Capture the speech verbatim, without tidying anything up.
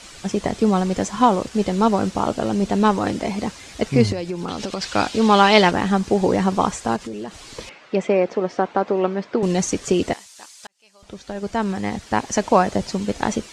sitä, että Jumala, mitä sä haluat, miten mä voin palvella, mitä mä voin tehdä. Että kysyä mm. Jumalalta, koska Jumala on elävä ja hän puhuu ja hän vastaa kyllä. Ja se, että sulle saattaa tulla myös tunne sit siitä, että, tai kehotus tai joku tämmöinen, että sä koet, että sun pitää sitten